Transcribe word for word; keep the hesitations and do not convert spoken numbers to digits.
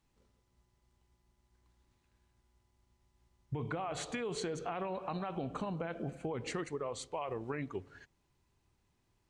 But God still says, I don't, I'm not going to come back for a church without spot or wrinkle.